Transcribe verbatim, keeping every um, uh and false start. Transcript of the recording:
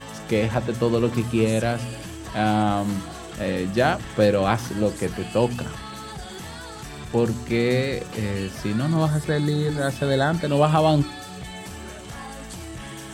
quéjate todo lo que quieras, um, eh, ya, pero haz lo que te toca. Porque eh, si no, no vas a salir hacia adelante, no vas a avanzar.